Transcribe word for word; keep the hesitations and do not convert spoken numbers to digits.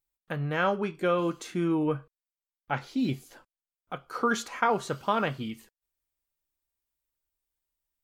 And now we go to a heath. A cursed house upon a heath.